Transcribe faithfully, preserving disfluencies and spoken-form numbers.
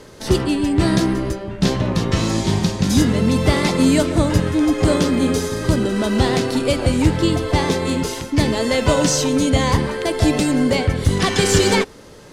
日が夢みたいよ本当にこのまま消えてゆきたい流れ星になった気分で果てしない